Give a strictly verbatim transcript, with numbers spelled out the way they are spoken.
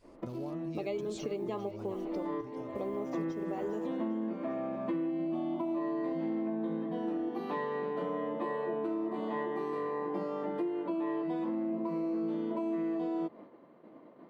magari non ci rendiamo conto, però il nostro cervello